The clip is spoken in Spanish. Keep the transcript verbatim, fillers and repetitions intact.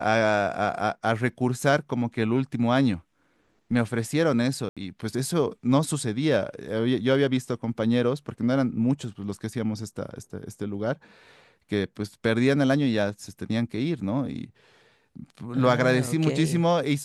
a, a, a- a recursar como que el último año. Me ofrecieron eso y pues eso no sucedía. Había- Yo había visto compañeros, porque no eran muchos pues, los que hacíamos esta, esta- este lugar, que pues perdían el año y ya se tenían que ir, ¿no? Y lo Ah, agradecí ok. muchísimo y